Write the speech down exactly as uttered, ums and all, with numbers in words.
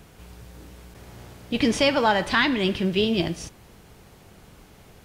You can save a lot of time and inconvenience.